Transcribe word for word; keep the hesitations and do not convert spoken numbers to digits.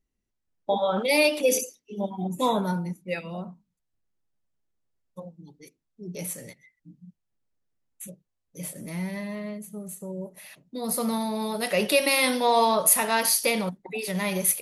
もうね、景色もそうなんですよ。そうなんです。いいですね。そうですね。そうそう。もうその、なんかイケメンを探しての旅じゃないですけ